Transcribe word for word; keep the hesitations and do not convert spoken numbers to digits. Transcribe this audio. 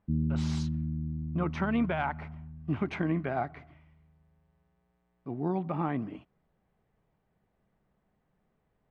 No turning back, no turning back. The world behind me.